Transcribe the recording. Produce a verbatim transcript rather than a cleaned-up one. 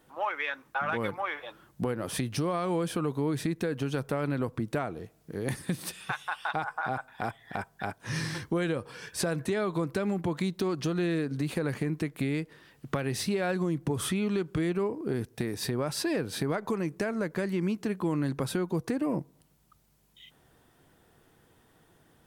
Muy bien, la verdad bueno, que muy bien. Bueno, si yo hago eso lo que vos hiciste, yo ya estaba en el hospital. ¿eh? Bueno, Santiago, contame un poquito. Yo le dije a la gente que parecía algo imposible, pero este, se va a hacer. ¿Se va a conectar la calle Mitre con el Paseo Costero?